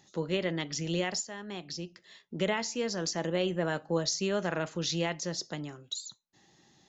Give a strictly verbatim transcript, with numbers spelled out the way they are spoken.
pogueren exiliar-se a Mèxic gràcies al servei d'evacuació de refugiats espanyols.